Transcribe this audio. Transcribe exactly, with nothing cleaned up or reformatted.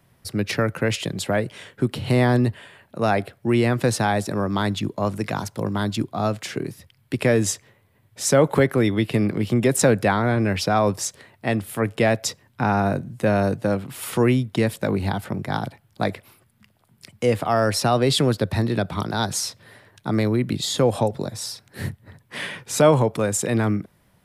mature Christians, right? Who can like reemphasize and remind you of the gospel, remind you of truth. Because so quickly we can we can get so down on ourselves and forget uh, the the free gift that we have from God. Like if our salvation was dependent upon us, I mean, we'd be so hopeless, so hopeless. And um,